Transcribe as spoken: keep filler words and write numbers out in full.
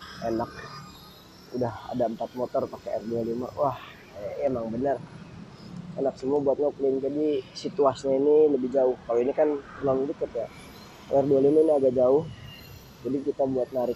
enak. Udah ada empat motor pakai R dua puluh lima. Wah, eh, emang bener enak semua buat ngopling. Jadi situasinya ini lebih jauh. Kalau ini kan long deket ya, R dua puluh lima ini agak jauh, jadi kita buat narik